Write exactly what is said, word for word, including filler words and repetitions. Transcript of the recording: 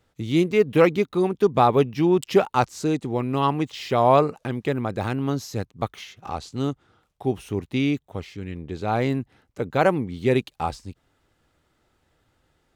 یِہنٛدِ درٛوٚگہِ قۭمتہٕ باووٚجوٗد چھِ اتھ سۭتۍ ووننہٕ آمٕتۍ شال امہِ کٮ۪ن مداحن منٛز صحت بخش آسنہٕ، خوٗبصوٗرتی، خۄشیوُن ڈیزائن، تہٕ گرم ییٚرٕکۍ آسنہٕ